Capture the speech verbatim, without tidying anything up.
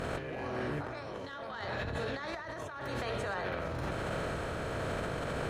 Okay, now what? Now you add the salty thing to it.